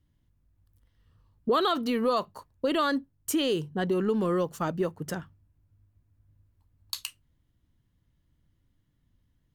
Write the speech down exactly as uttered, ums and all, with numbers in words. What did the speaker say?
One of the rock wey don tey na the Olumo rock for Abeokuta.